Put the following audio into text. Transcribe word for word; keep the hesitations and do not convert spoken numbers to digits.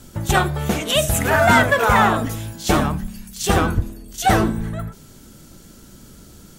Jump, it's Clever Clown! Jump, jump, jump!